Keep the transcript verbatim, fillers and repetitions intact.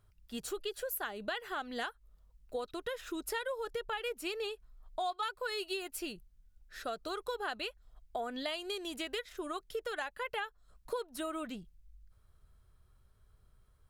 কিছু কিছু সাইবার হামলা কতটা সুচারু হতে পারে জেনে অবাক হয়ে গিয়েছি। সতর্কভাবে অনলাইনে নিজেদের সুরক্ষিত রাখাটা খুব জরুরি।